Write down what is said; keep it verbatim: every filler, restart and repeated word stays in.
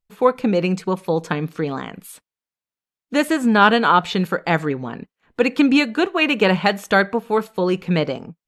before committing to a full-time freelance. This is not an option for everyone, but it can be a good way to get a head start before fully committing.